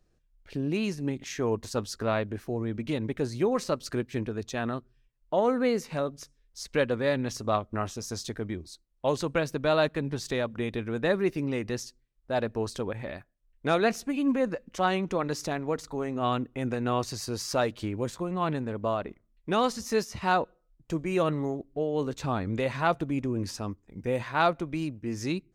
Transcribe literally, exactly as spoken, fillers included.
please make sure to subscribe before we begin, because your subscription to the channel always helps spread awareness about narcissistic abuse. Also press the bell icon to stay updated with everything latest that I post over here. Now let's begin with trying to understand what's going on in the narcissist's psyche, what's going on in their body. Narcissists have to be on move all the time. They have to be doing something. They have to be busy